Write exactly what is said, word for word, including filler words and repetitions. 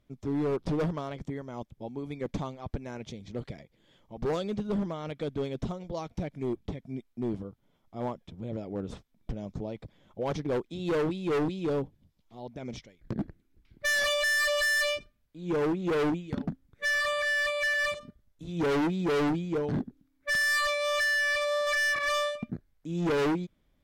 through your through the harmonica through your mouth while moving your tongue up and down to change it. Okay. While blowing into the harmonica, doing a tongue block technu- technu- maneuver. I want to, whatever that word is pronounced like. I want you to go E-O, E-O, E-O. I'll demonstrate. E-O, E-O, E-O. E-O, E-O, E-O. E-O, E-O.